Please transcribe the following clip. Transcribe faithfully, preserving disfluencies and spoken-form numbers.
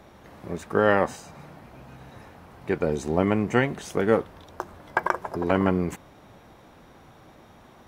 There's grass. Get those lemon drinks. They got lemon